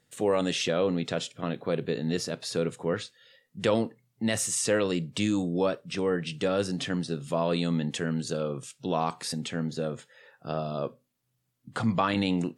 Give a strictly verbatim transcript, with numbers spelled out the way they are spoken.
for on the show, and we touched upon it quite a bit in this episode, of course, don't necessarily do what George does in terms of volume, in terms of blocks, in terms of uh, combining